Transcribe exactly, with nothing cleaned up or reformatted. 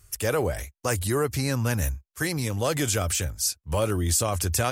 getaway, like European linen, premium luggage options, buttery soft Italian